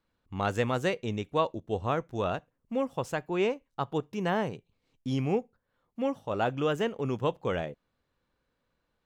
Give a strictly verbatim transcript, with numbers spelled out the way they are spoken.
মাজে মাজে এনেকুৱা উপহাৰ পোৱাত মোৰ সঁচাকৈয়ে আপত্তি নাই। ই মোক মোৰ শলাগ লোৱা যেন অনুভৱ কৰায়।